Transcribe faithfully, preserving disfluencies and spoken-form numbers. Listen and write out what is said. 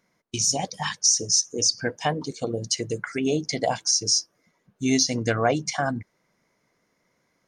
The z-axis is perpendicular to the created axis using the right hand.